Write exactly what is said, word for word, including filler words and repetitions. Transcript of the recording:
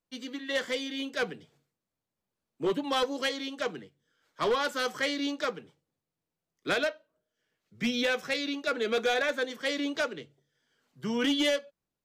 بالله خيرين قبني موتم ما أبو خيرين قبني حواسا في خيرين قبني لا لا بيا في خيرين قبني مقالات في خيرين قبني دورية